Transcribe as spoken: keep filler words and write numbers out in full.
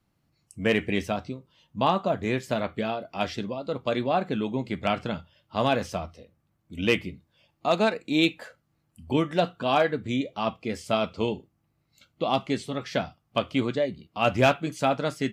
मेरे प्रिय साथियों, मां का ढेर सारा प्यार, आशीर्वाद और परिवार के लोगों की प्रार्थना हमारे साथ है। लेकिन अगर एक गुड लक कार्ड भी आपके साथ हो तो आपकी सुरक्षा पक्की हो जाएगी। आध्यात्मिक साधना से